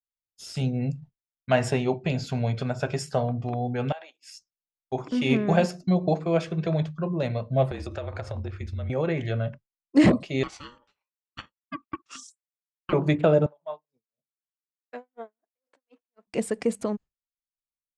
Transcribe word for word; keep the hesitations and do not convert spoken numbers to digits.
Sim, mas aí eu penso muito nessa questão do meu nariz. Porque o Uhum. resto do meu corpo eu acho que não tem muito problema. Uma vez eu tava caçando defeito na minha orelha, né? Só que eu vi que ela era normal. Aham. Essa questão.